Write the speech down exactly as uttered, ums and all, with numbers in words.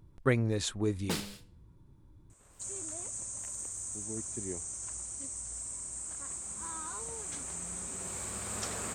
Bring this with you. Bu ittiriyor.